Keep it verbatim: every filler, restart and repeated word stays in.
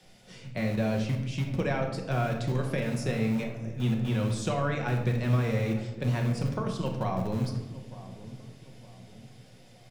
And uh, she she put out uh, to her fans saying, you know, you know, sorry, I've been M I A, been having some personal problems.